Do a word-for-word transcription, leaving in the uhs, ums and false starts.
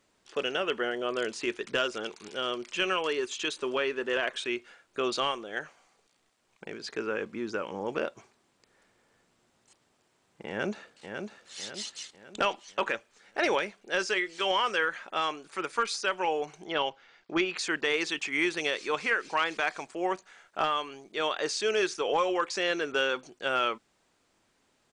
put another bearing on there and see if it doesn't. Um, generally it's just the way that it actually goes on there. Maybe it's because I abused that one a little bit. And, and, and, and. No, okay. Anyway, as they go on there, um, for the first several, you know, weeks or days that you're using it, you'll hear it grind back and forth. Um, you know, as soon as the oil works in and the uh,